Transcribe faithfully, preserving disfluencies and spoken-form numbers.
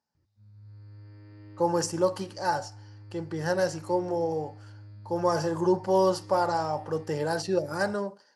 como estilo Kick-Ass, que empiezan así como, como a hacer grupos para proteger al ciudadano